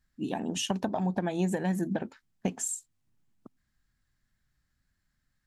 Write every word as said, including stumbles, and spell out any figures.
يعني مش شرط ابقى متميزه لهذه الدرجه. تكس